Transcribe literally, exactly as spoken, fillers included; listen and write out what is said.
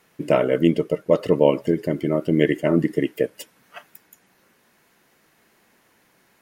Ha vinto per quattro volte il campionato americano di cricket.